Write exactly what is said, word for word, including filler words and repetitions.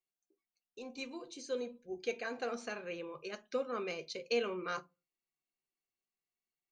In tivù ci sono i Pooh che cantano a Sanremo e attorno a me c'è Elon Musk